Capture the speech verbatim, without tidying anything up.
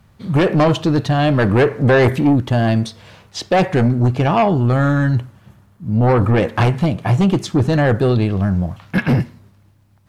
grit most of the time or grit very few times spectrum, we could all learn more grit, I think. I think it's within our ability to learn more.